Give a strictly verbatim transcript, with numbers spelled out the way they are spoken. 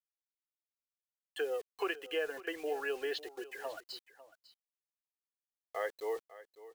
to put it together and be more realistic with your hunts. All right, Dort. All right, Dort.